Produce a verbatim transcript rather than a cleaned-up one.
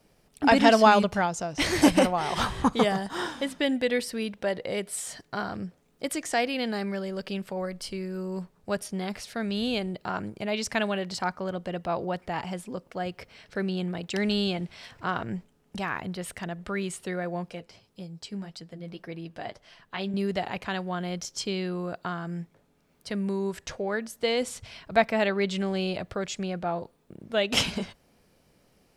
I've had a while to process. I've had a while. Yeah, it's been bittersweet, but it's um, it's exciting, and I'm really looking forward to what's next for me. And um, and I just kind of wanted to talk a little bit about what that has looked like for me in my journey, and um, yeah, and just kind of breeze through. I won't get in too much of the nitty gritty, but I knew that I kind of wanted to um, to move towards this. Becca had originally approached me about like.